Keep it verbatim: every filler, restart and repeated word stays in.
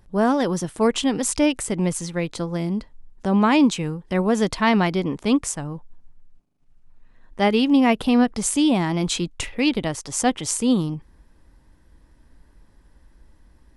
"Well, it was a fortunate mistake," said Missus Rachel Lynde. "Though, mind you, there was a time I didn't think so. That evening I came up to see Anne, and she treated us to such a scene."